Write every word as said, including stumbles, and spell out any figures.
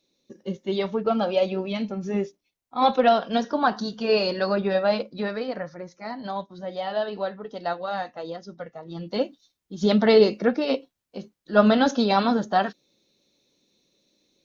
Este, yo fui cuando había lluvia, entonces, no, pero no es como aquí que luego llueve, llueve y refresca, no, pues allá daba igual porque el agua caía súper caliente y siempre, creo que es- lo menos que llegamos a estar